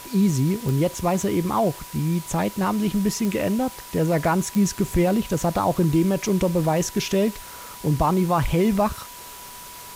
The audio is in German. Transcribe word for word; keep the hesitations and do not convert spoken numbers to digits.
easy. Und jetzt weiß er eben auch, die Zeiten haben sich ein bisschen geändert. Der Saganski ist gefährlich, das hat er auch in dem Match unter Beweis gestellt. Und Barney war hellwach.